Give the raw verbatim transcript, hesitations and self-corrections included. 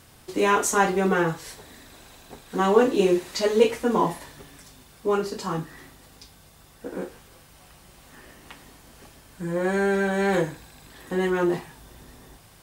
the outside of your mouth, and I want you to lick them off one at a time. And then round there.